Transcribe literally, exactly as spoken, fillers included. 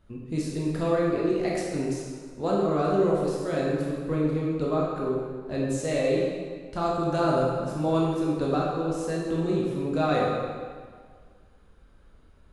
He's incurring any expense. One or other of his friends would bring him tobacco and say, "Takudana, this morning some tobacco was sent to me from Gaia."